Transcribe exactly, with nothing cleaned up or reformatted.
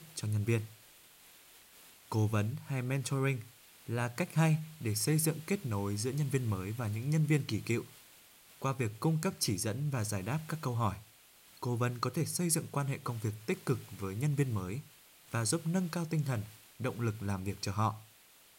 cho nhân viên. Cố vấn hay mentoring là cách hay để xây dựng kết nối giữa nhân viên mới và những nhân viên kỳ cựu. Qua việc cung cấp chỉ dẫn và giải đáp các câu hỏi, cố vấn có thể xây dựng quan hệ công việc tích cực với nhân viên mới và giúp nâng cao tinh thần, động lực làm việc cho họ.